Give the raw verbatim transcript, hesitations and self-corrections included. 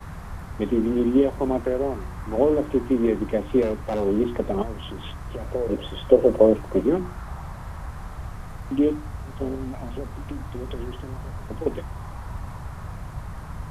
με τη δημιουργία χωματερών, με όλη αυτή τη διαδικασία παραγωγής, κατανάλωσης και απόρριψης τόσο πολλών σκουπιδιών, και τον ανθρώπινο το ζήτημα. Οπότε,